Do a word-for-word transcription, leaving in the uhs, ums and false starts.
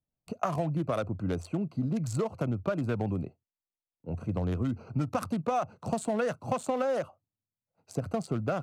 harangué par la population qui l'exhorte à ne pas les abandonner. On crie dans les rues « Ne partez pas, crosse en l'air, crosse en l'air !» Certains soldats